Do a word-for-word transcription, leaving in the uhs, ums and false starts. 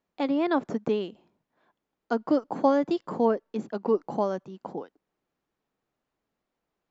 At the end of the day, a good quality code is a good quality code.